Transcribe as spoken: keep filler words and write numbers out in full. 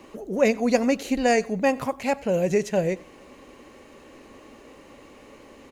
กูเองกูยังไม่คิดเลยกูแม่งแค่เผลอเฉยๆ